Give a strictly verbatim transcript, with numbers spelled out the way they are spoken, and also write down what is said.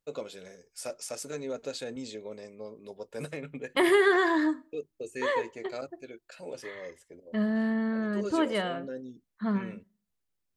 そうかもしれない。さ、さすがに私はにじゅうごねんの登ってないので、ちょっと生態系変わってるかもしれないですけうど、あのーん、当時は当時は、そんなに、うはい。ん、